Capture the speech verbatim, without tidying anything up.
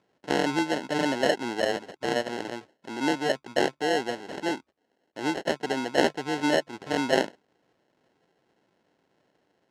And he's at the eleventh that, and the middle at the back there, that the flint. And he stuck it in the back of his neck and turned back.